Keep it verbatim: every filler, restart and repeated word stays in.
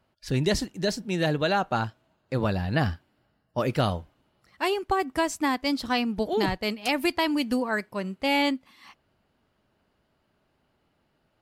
So, it doesn't, it doesn't mean dahil wala pa, eh wala na. O ikaw? Ay, yung podcast natin, tsaka yung book oh. natin, every time we do our content,